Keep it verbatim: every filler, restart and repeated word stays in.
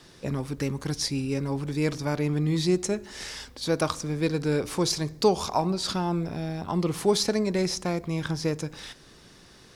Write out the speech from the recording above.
En over democratie en over de wereld waarin we nu zitten. Dus wij dachten, we willen de voorstelling toch anders gaan, uh, andere voorstellingen in deze tijd neer gaan zetten.